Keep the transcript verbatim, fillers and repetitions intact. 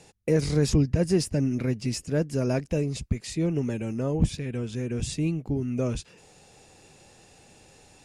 Els resultats estan registrats a l'acta d'inspecció número nou zero zero cinc un dos.